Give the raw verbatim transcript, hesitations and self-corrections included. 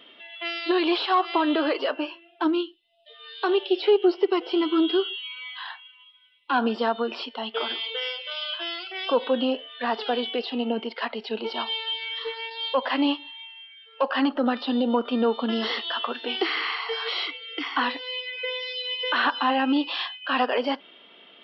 নইলে সব পণ্ড হয়ে যাবে। আমি আমি কিছুই বুঝতে পারছি না বন্ধু। আমি যা বলছি তাই করো। গোপনে রাজবাড়ির পেছনে নদীর ঘাটে চলে যাও। ওখানে ওখানে তোমার জন্য মতি নৌকো নিয়ে অপেক্ষা করবে। আর আর আমি কারাগারে যাচ্ছি।